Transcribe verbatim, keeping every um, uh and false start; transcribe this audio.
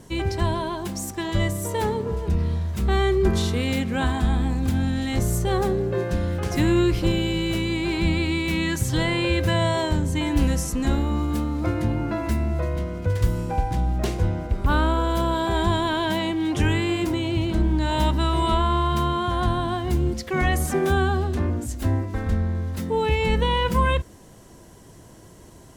Treetops glisten and children listen to hear sleigh bells in the snow. I'm dreaming of a white Christmas.